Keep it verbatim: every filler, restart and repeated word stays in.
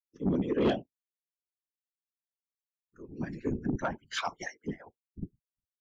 ที่วันนี้เรื่องรู้ไหมเรื่องมันกลายเป็นข่าวใหญ่ไปแล้ว